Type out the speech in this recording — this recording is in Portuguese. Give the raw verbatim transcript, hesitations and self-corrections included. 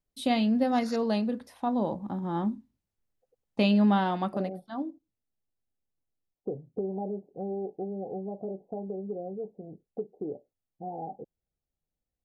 ainda, mas eu lembro que tu falou. Aham. Tem uma, uma É, conexão? tem, tem uma, um- um- uma conexão bem grande, assim, porque